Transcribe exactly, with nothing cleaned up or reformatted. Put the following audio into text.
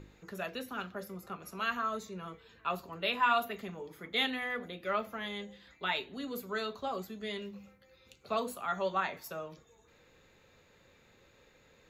Because at this time, the person was coming to my house, you know, I was going to their house. They came over for dinner with their girlfriend. Like, we was real close. We've been close our whole life. So